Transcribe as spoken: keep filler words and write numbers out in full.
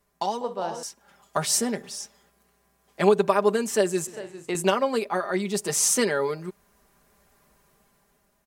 All of us are sinners. And what the Bible then says is, is not only are, are you just a sinner, when